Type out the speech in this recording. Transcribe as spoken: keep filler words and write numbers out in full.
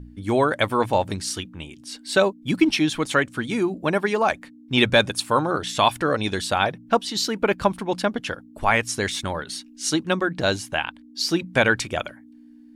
your ever-evolving sleep needs, so you can choose what's right for you whenever you like. Need a bed that's firmer or softer on either side? Helps you sleep at a comfortable temperature, quiets their snores. Sleep Number does that. Sleep better together.